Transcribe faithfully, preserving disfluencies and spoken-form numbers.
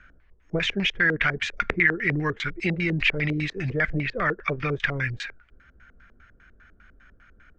Western stereotypes appear in works of Indian, Chinese, and Japanese art of those times.